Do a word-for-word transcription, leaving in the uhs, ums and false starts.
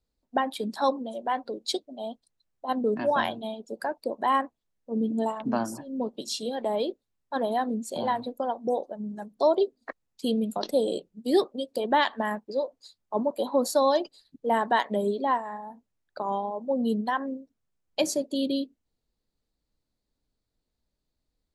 ban truyền thông này, ban tổ chức này, ban đối À ngoại vâng, này, rồi các kiểu ban. Rồi mình làm, mình vâng, xin một vị trí ở đấy. Sau đấy là mình sẽ làm vâng, cho câu lạc bộ và mình làm tốt ý. Thì mình có thể, ví dụ như cái bạn mà, ví dụ có một cái hồ sơ ấy, là bạn đấy là có một nghìn năm ét a tê đi.